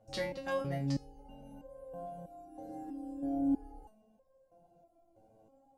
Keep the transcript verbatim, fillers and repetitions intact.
during development.